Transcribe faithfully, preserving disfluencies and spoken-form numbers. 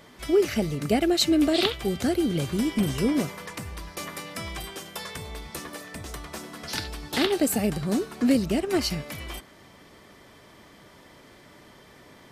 ونخليه مقرمش من برا وطري ولذيذ من جوا. أنا بسعدهم بالقرمشة.